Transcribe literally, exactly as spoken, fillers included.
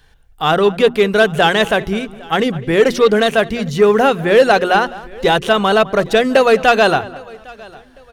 आरोग्य केंद्रात जाण्यासाठी आणि बेड शोधण्यासाठी जेवढा वेळ लागला त्याचा मला प्रचंड वैताग आला.